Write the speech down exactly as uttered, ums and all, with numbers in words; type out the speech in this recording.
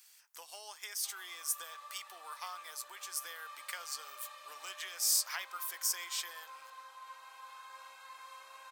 The whole history is that people were hung as witches there because of religious hyperfixation.